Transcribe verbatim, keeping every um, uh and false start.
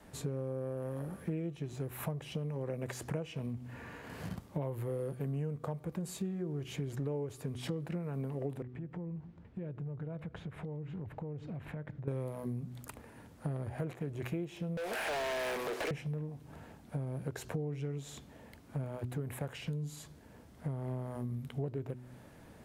The age is a function or an expression of uh, immune competency, which is lowest in children and in older people. Yeah, demographics, of course, of course affect the um, uh, health education and nutritional uh, exposures uh, to infections, um, whether the